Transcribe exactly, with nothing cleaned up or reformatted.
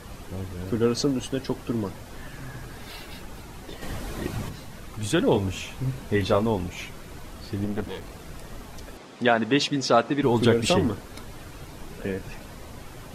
Floresa'nın üstüne çok durma. Güzel olmuş. Heyecanlı olmuş. Sevindim. Yani beş bin saatte bir olacak Floresan bir şey. Mı? Evet.